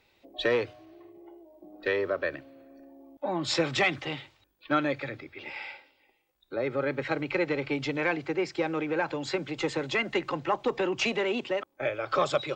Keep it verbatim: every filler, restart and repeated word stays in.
Sì, sì, va bene. Un sergente? Non è credibile. Lei vorrebbe farmi credere che i generali tedeschi hanno rivelato a un semplice sergente il complotto per uccidere Hitler? È la cosa più